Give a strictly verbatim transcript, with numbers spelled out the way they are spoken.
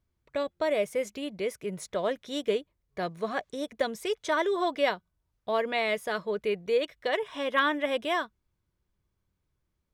Proper SSD. Disc install की गई तब वह एकदम से चालू हो गया और मैं ऐसा होते देख कर हैरान रह गया।